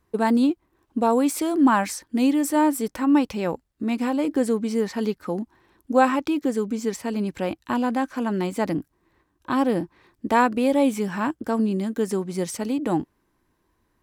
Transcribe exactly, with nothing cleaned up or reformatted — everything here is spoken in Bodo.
अदेबानि, बावैसो मार्च नैरोजा जिथाम मायथाइयाव मेघालय गोजौ बिजिरसालिखौ गुवाहाटी गोजौ बिजिरसालिनिफ्राय आलादा खालामनाय जादों आरो दा बे रायजोहा गावनिनो गोजौ बिजिरसालि दं।